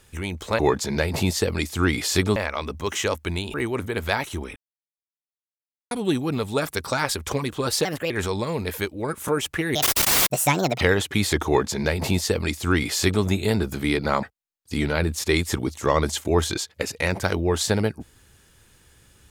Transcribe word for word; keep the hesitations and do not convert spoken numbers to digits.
Green boards in nineteen seventy-three signaled that on the bookshelf beneath he would have been evacuated. Probably wouldn't have left a class of twenty plus seventh graders alone if it weren't first period. The signing of the Paris Peace Accords in nineteen seventy-three signaled the end of the Vietnam War. The United States had withdrawn its forces as anti-war sentiment